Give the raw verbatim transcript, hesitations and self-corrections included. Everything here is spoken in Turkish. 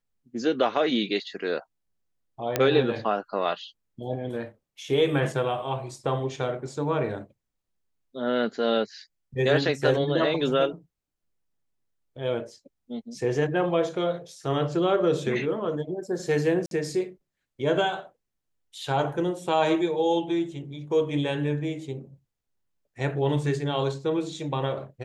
bize daha iyi geçiriyor. Aynen Öyle bir öyle. farkı var. Aynen öyle. Şey mesela Ah İstanbul şarkısı var ya. Evet, evet. Sezen, Gerçekten onu Sezen'den en güzel. başka evet. Hı hı. Sezen'den başka sanatçılar da söylüyor ama nedense Sezen'in sesi ya da şarkının sahibi o olduğu için ilk o dillendirdiği için hep onun sesine alıştığımız için bana